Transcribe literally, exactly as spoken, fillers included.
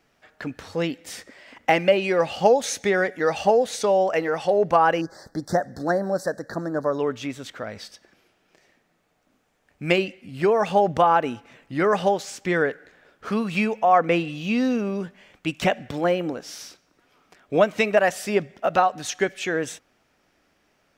complete. And may your whole spirit, your whole soul, and your whole body be kept blameless at the coming of our Lord Jesus Christ. May your whole body, your whole spirit, who you are, may you be kept blameless. One thing that I see about the scripture is